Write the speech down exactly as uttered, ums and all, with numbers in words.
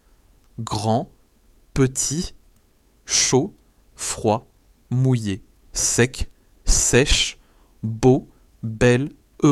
Grand, petit, chaud, froid, mouillé, sec, sèche, beau, belle,